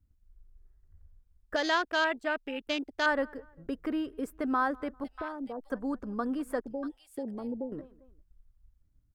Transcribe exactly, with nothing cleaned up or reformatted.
कलाकार जां पेटेंट धारक बिक्करी, इस्तेमाल ते भुगतान दा सबूत मंग्गी सकदे न ते मंगदे न।